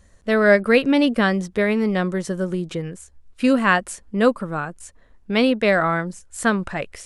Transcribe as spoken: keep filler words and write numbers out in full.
There were a great many guns bearing the numbers of the legions, few hats, no cravats, many bare arms, some pikes.